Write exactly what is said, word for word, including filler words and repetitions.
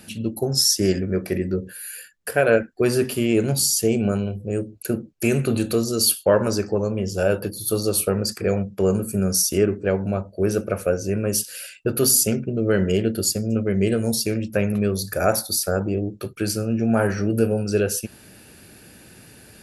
do conselho, meu querido. Cara, coisa que eu não sei, mano. Eu, eu tento de todas as formas economizar, eu tento de todas as formas criar um plano financeiro, criar alguma coisa para fazer, mas eu tô sempre no vermelho, eu tô sempre no vermelho, eu não sei onde tá indo meus gastos, sabe? Eu tô precisando de uma ajuda, vamos dizer assim.